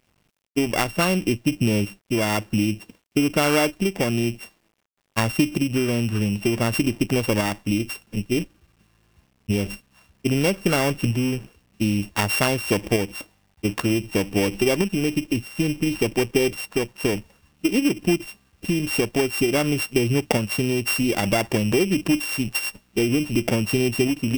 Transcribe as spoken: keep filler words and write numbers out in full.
we've assigned a thickness to our plate, so we can right click on it and see three D rendering, so we can see the thickness of our plate. Okay, yes. So the next thing I want to do is assign support to create support. So we are going to make it a simply supported structure. So if you put pin support here, that means there's no continuity at that point. But if you put six, there's going to be continuity, which is